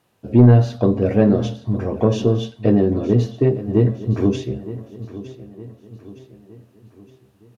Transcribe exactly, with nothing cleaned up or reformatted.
Filipinas con terrenos rocosos en el noreste de Rusia.